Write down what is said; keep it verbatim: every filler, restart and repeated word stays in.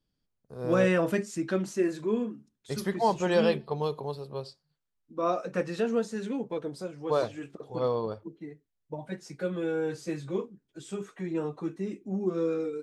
Euh, Ouais, en fait, c'est comme C S G O, sauf que Explique-moi un si peu tu les règles, veux, comment, comment ça se passe? bah, t'as déjà joué à C S G O ou pas? Comme ça, je vois Ouais, si je vais pas trop. ouais, ouais, ouais. Ok. Bon, en fait, c'est comme euh, C S G O, sauf qu'il y a un côté où